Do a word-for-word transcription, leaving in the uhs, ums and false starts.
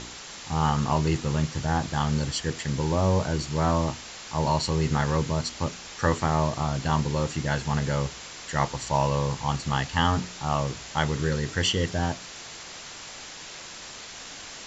Um, I'll leave the link to that down in the description below as well. I'll also leave my Roblox profile uh, down below if you guys want to go drop a follow onto my account. I'll, I would really appreciate that.